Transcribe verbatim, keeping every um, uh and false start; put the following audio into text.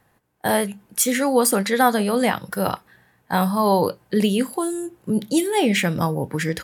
呃，其实我所知道的有两个，然后离婚，嗯，因为什么我不是特